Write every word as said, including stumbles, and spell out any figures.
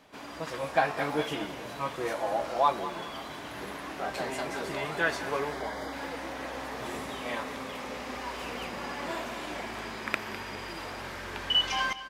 我是讲干干过去，我规个乌乌啊面，是应该是我愈看。嘿啊。